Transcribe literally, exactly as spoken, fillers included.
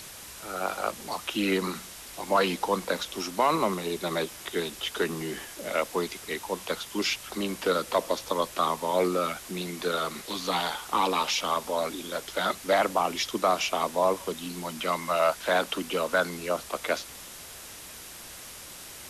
aki a mai kontextusban, ami nem egy, egy könnyű politikai kontextus, mind tapasztalatával, mind hozzáállásával, illetve verbális tudásával, hogy így mondjam, fel tudja venni azt a